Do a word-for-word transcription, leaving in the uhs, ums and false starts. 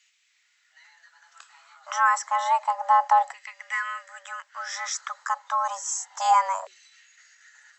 Джой, скажи, когда только, когда мы будем уже штукатурить стены.